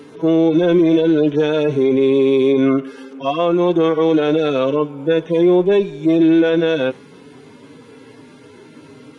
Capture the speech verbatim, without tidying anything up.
يكون من الجاهلين قالوا ادع لنا ربك يبين لنا